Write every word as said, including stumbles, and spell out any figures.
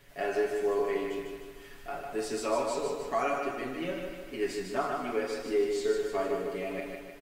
as a flow agent. Uh, this is also a product of India. It is not U S D A certified organic.